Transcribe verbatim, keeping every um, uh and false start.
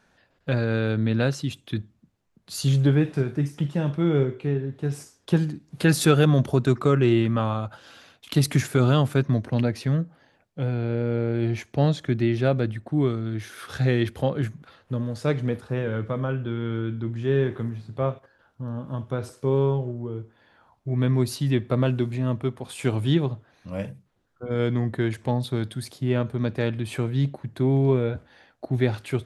Euh, mais là, si je te, si je devais te- t'expliquer un peu euh, quel, qu'est-ce- quel, quel serait mon protocole et ma, qu'est-ce que je ferais en fait, mon plan d'action, euh, je pense que déjà, bah, du coup, euh, je ferais, je prends, je- dans mon sac, je mettrais euh, pas mal de, d'objets comme, je sais pas, un, un passeport ou, euh, ou même aussi des, pas mal d'objets un peu pour survivre. Ouais. Euh, donc, euh, je pense euh, tout ce qui est un peu matériel de survie, couteau, euh, couverture